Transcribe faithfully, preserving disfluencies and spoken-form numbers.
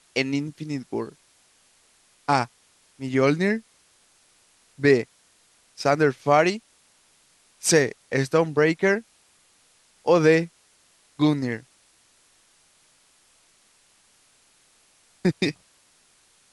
en Infinite War? A. Mjolnir. B. Thunder Fury. C. Stonebreaker. O D. Gungnir.